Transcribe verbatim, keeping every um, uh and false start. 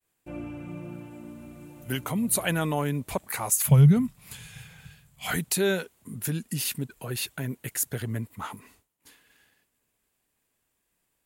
Willkommen zu einer neuen Podcast-Folge. Heute will ich mit euch ein Experiment machen.